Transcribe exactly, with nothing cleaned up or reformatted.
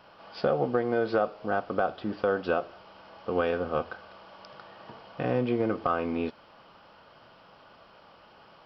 So we'll bring those up, wrap about two-thirds up the way of the hook, and you're going to bind these